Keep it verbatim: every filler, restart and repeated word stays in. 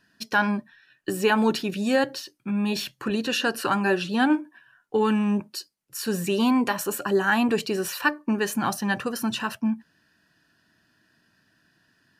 Ich dann sehr motiviert, mich politischer zu engagieren und zu sehen, dass es allein durch dieses Faktenwissen aus den Naturwissenschaften